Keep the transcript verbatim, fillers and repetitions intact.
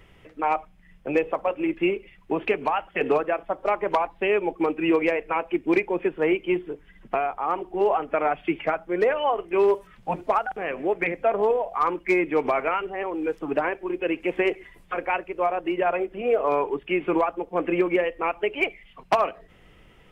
ने शपथ ली थी, उसके बाद से दो हज़ार सत्रह के बाद से मुख्यमंत्री योगी आदित्यनाथ की पूरी कोशिश रही कि इस आम को अंतर्राष्ट्रीय ख्याति मिले और जो उत्पादन है वो बेहतर हो। आम के जो बागान हैं उनमें सुविधाएं पूरी तरीके से सरकार के द्वारा दी जा रही थी। उसकी शुरुआत मुख्यमंत्री योगी आदित्यनाथ ने की और